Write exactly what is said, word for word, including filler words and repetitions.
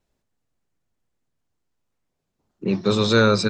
Y pues, o sea, se